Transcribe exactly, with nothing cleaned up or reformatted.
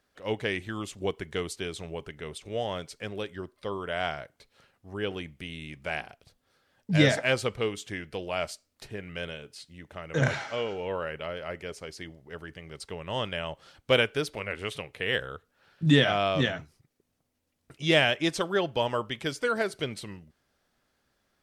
okay, here's what the ghost is and what the ghost wants, and let your third act really be that. As, yeah. as opposed to the last ten minutes, you kind of like, oh, all right, I, I guess I see everything that's going on now. But at this point, I just don't care. Yeah, um, yeah. Yeah, it's a real bummer because there has been some